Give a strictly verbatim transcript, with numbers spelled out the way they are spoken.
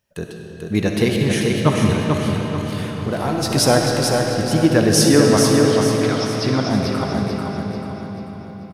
Weder technisch noch hier, noch hier. Oder alles gesagt, gesagt, die Digitalisierung macht hier, was die Themen angekommen.